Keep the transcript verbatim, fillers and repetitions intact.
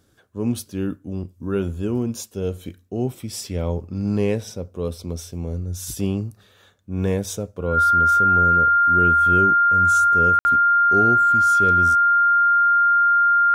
Vamos ter um Review and Stuff oficial nessa próxima semana. Sim, nessa próxima semana, Review and Stuff oficializado.